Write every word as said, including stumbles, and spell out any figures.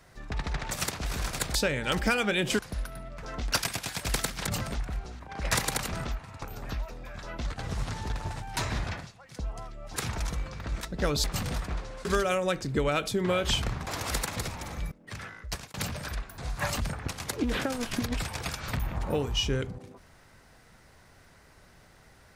Saying I'm kind of an intro. Like I was I don't like to go out too much. Holy shit.